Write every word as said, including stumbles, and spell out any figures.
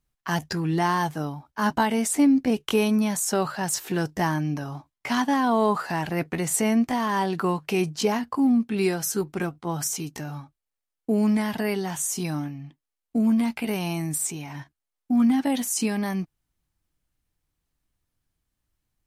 A tu lado aparecen pequeñas hojas flotando. Cada hoja representa algo que ya cumplió su propósito. Una relación, una creencia, una versión antigua.